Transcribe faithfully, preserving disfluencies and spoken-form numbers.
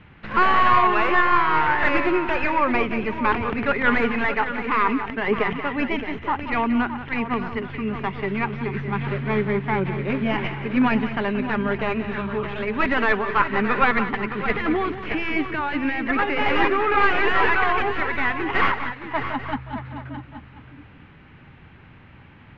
Always. So we didn't get your amazing dismount, but we got your amazing leg up to cam. There you go. But we did just touch on three positives from the session. You absolutely smashed it. Very, very proud of you. Yeah. Would you mind just telling the camera again? Because unfortunately, we don't know what's happening, but we're having technical difficulties. There was tears, guys, and everything. It was all right. It was all right. Again.